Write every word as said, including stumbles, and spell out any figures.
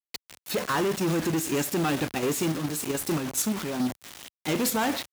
Für alle, die heute das erste Mal dabei sind und das erste Mal zuhören. Eibiswald